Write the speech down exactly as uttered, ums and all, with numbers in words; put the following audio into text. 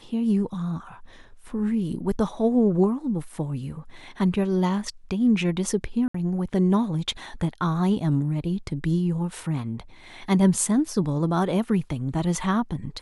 Here you are, free with the whole world before you, and your last danger disappearing with the knowledge that I am ready to be your friend, and am sensible about everything that has happened.